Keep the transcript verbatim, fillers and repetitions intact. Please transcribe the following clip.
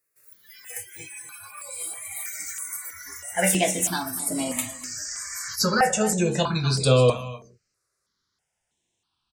I wish you guys could smell it. It's amazing. So when I chose to do a company this dope,